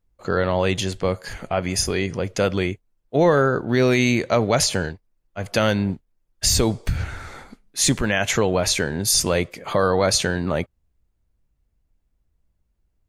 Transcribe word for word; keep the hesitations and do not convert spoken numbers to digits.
or an all ages book, obviously, like Dudley, or really a Western. I've done soap, supernatural Westerns, like horror Western, like